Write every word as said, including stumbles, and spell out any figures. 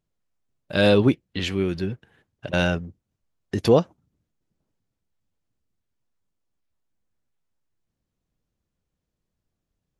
Euh, oui, j'ai joué aux deux. Euh, et toi?